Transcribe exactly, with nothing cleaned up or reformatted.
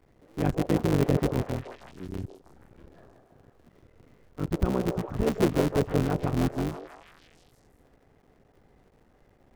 et à cet effet négatif encore. En tout cas, moi, je suis très heureux d'être là parmi vous.